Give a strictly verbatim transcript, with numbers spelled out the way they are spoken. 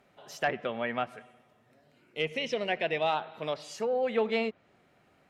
したいと思います。え聖書の中ではこの小預言